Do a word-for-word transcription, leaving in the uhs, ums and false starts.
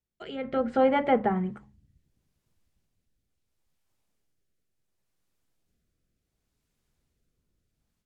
y el toxoide tetánico.